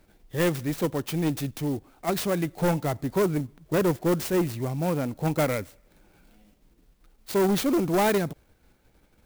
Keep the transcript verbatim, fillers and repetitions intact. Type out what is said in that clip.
have this opportunity to actually conquer, because the Word of God says you are more than conquerors. So we shouldn't worry about